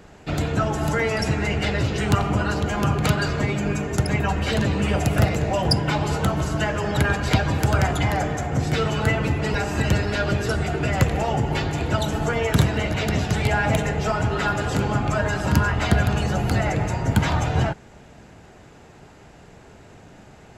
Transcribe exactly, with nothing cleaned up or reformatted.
No friends in the industry, my brothers been my brothers, man. They don't kill me a fact. Whoa, I was never snapping when I chat before that app. Stood on everything I said and never took it back. Whoa, no friends in the industry, I had to draw the line between my brothers and my enemies a fact.